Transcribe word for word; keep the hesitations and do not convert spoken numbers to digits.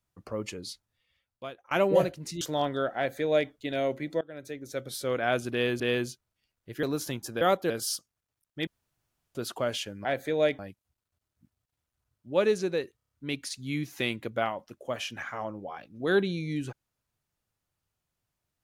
approaches. But I don't yeah. want to continue longer. I feel like, you know, people are going to take this episode as it is. is. If you're listening to this, out there, maybe this question. I feel like, like, what is it that makes you think about the question how and why? Where do you use